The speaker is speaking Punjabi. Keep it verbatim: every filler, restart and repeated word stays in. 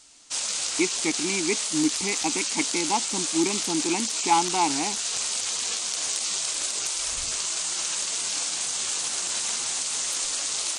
ਇਸ ਚਟਨੀ ਵਿੱਚ ਮਿੱਠੇ ਅਤੇ ਖੱਟੇ ਦਾ ਸੰਪੂਰਨ ਸੰਤੁਲਨ ਸ਼ਾਨਦਾਰ ਹੈ।